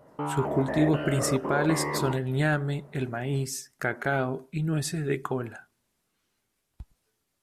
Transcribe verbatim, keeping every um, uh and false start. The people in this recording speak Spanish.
Sus cultivos principales son el ñame, el maíz, cacao y nueces de kola.